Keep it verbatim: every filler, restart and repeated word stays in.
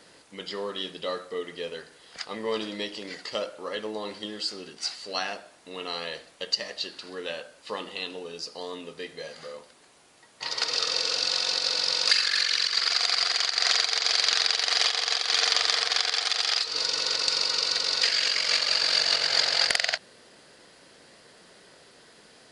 the majority of the dark bow together. I'm going to be making a cut right along here so that it's flat when I attach it to where that front handle is on the big bad bow.